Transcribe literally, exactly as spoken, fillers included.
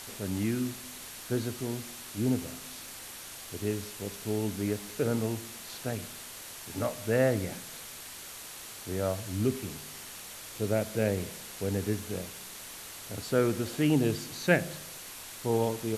a new physical universe. It is what's called the eternal state. It's not there yet. We are looking to that day when it is there. And so the scene is set for the